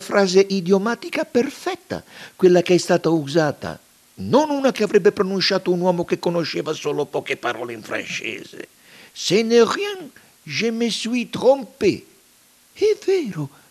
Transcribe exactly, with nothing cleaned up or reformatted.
frase idiomatica perfetta, quella che è stata usata, non una che avrebbe pronunciato un uomo che conosceva solo poche parole in francese. Ce n'est rien, je me suis trompé. È vero,